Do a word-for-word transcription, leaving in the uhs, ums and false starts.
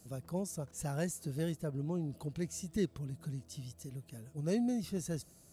vacances, ça reste véritablement une complexité pour les collectivités locales. On a une manifestation